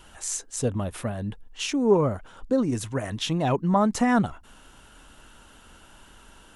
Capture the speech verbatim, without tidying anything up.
"Yes," said my friend. "Sure, Billy is ranching out in Montana."